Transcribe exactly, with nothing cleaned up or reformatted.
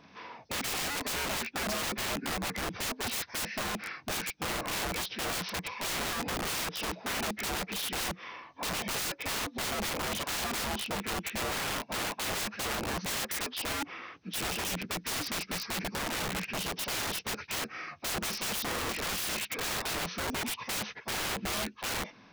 Und vor allem möchten wir dann über den Purpose sprechen, möchten äh, das Thema Vertrauen äh, zur Kunden thematisieren. Äh, heute wollen wir uns allerdings mit dem Thema äh, Anerkennung und Wertschätzung beziehungsweise die Bedürfnisbefriedigung durch diese zwei Aspekte äh, befassen. Ich aus Sicht äh, einer Führungskraft äh, wie auch